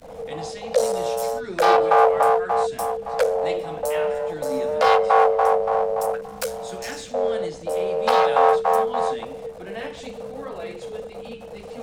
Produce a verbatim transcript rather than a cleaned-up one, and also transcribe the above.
And the same thing is true with our heart centers. They come after the event. So S one is the A V valves pausing, but it actually correlates with the, e the Q